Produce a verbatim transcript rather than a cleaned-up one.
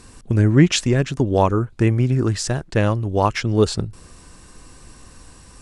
When they reached the edge of the water, they immediately sat down to watch and listen.